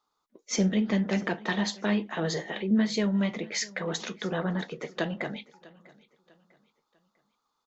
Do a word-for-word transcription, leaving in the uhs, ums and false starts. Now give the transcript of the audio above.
sempre intentant captar l'espai a base de ritmes geomètrics que ho estructuraven arquitectònicament.